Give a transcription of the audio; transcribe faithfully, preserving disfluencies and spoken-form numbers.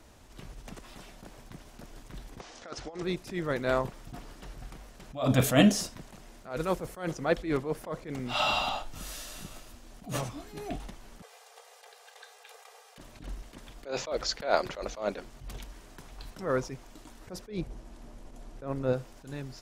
It's one v two right now. What, the friends? I don't know if they're friends, it might be both fucking... oh. Where the fuck's Cat? I'm trying to find him. Where is he? Press B. Down the, the names.